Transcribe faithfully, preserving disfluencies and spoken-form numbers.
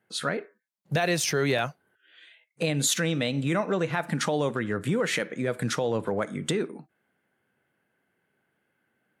right? That is true, yeah. In streaming, you don't really have control over your viewership, but you have control over what you do.